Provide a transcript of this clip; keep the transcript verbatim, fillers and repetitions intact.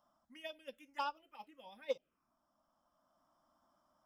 เมียมึงกินยาบ้างหรือเปล่าที่หมอให้